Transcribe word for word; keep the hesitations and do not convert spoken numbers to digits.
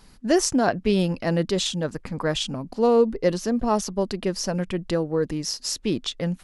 This not being an edition of the Congressional Globe, it is impossible to give Senator Dilworthy's speech in